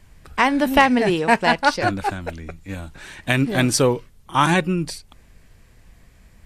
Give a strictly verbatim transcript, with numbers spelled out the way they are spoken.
And the family of that show. And the family, yeah. And yeah. and so I hadn't